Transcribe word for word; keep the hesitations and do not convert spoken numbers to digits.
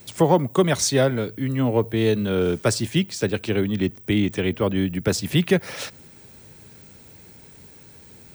Forum commercial Union européenne-Pacifique, c'est-à-dire qui réunit les pays et territoires du, du Pacifique.